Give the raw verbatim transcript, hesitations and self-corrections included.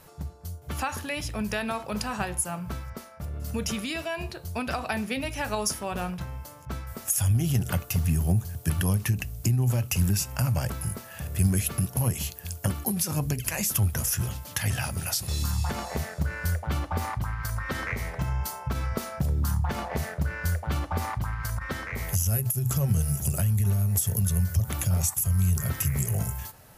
Fachlich und dennoch unterhaltsam. Motivierend und auch ein wenig herausfordernd. Familienaktivierung bedeutet innovatives Arbeiten. Wir möchten euch an unserer Begeisterung dafür teilhaben lassen. Seid willkommen und eingeladen zu unserem Podcast Familienaktivierung.